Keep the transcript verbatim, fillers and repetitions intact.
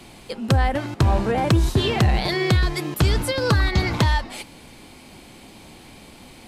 But I'm already here, and now the dudes are lining up.